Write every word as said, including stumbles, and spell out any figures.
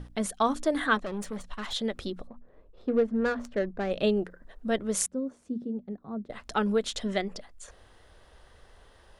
As often happens with passionate people, he was mastered by anger, but was still seeking an object on which to vent it.